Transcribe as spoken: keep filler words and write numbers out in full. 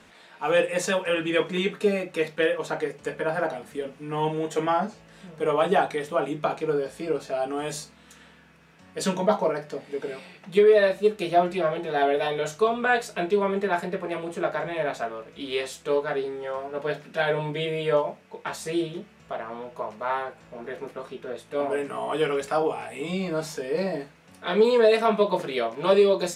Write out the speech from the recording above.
A ver, es el videoclip que, que, esper, o sea, que te esperas de la canción, no mucho más, pero vaya, que es Dua Lipa, quiero decir, o sea, no es... Es un comeback correcto, yo creo. Yo voy a decir que ya últimamente, la verdad, en los comebacks, antiguamente la gente ponía mucho la carne en el asador. Y esto, cariño, no puedes traer un vídeo así para un comeback. Hombre, es muy flojito esto. Hombre, no, yo creo que está guay, no sé. A mí me deja un poco frío. No digo que